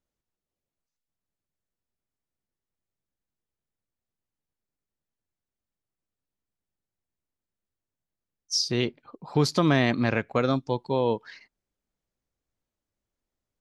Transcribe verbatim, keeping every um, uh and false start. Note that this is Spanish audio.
Sí, justo me, me recuerda un poco.